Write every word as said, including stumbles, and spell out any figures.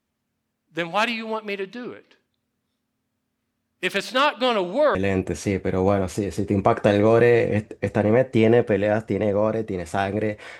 then why do you want me to do it? If it's not going to work. Excelente, sí, pero bueno, sí, si te impacta el gore, este, este anime tiene peleas, tiene gore, tiene sangre,